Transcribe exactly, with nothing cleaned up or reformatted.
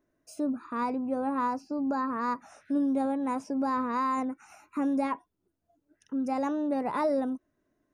Subhan jawab subhan nun jawab na subhan hamzah hamzah lam jawab alam